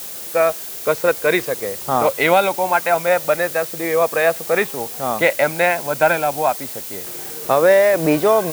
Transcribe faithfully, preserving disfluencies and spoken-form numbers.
કસરત કરી શકે તો એવા લોકો માટે અમે બને ત્યાં સુધી એવા પ્રયાસો કરીશું કે એમને વધારે લાભો આપી શકીએ. હવે બીજો